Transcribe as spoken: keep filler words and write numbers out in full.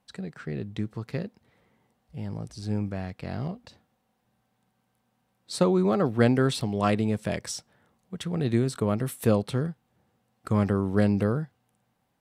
It's going to create a duplicate, and let's zoom back out. So we want to render some lighting effects. What you want to do is go under Filter, go under Render,